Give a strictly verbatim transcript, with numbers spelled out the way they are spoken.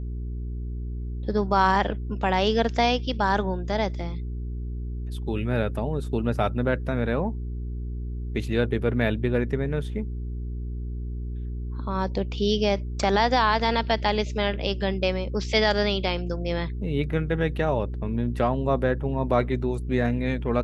तो तू बाहर पढ़ाई करता है कि बाहर घूमता रहता है? स्कूल में रहता हूँ, स्कूल में साथ में बैठता है मेरे वो। पिछली बार पेपर में हेल्प भी करी थी मैंने उसकी। हाँ तो ठीक है, चला जा, आ जाना पैंतालीस मिनट, एक घंटे में, उससे ज्यादा नहीं टाइम दूंगी मैं। एक घंटे में क्या होता है, मैं जाऊंगा बैठूंगा, बाकी दोस्त भी आएंगे, थोड़ा